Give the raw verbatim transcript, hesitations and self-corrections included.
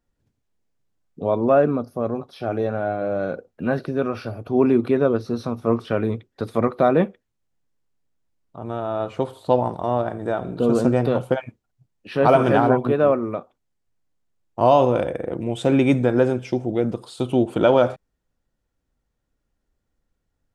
والله ما اتفرجتش عليه انا، ناس كتير رشحتهولي وكده بس لسه ما اتفرجتش عليه. انت اتفرجت عليه؟ انا شفته طبعا، اه يعني ده طب مسلسل يعني انت حرفيا شايفه عالم من حلو اعلام. وكده ولا لا؟ اه مسلي جدا، لازم تشوفه بجد. قصته في الاول